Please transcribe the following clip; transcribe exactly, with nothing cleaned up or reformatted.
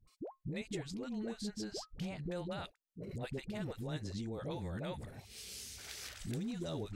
Nature's little nuisances can't build up like they can with lenses you wear over and over. When you go with